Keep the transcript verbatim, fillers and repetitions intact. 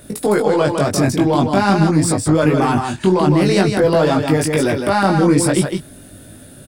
Et voi olettaa, että sinne tullaan päämunissa pyörimään, tullaan neljän pelaajan keskelle päämunissa.